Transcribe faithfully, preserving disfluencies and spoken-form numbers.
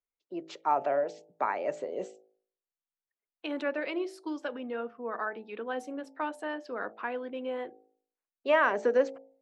each other's biases. And are there any schools that we know of who are already utilizing this process or are piloting it? Yeah, so this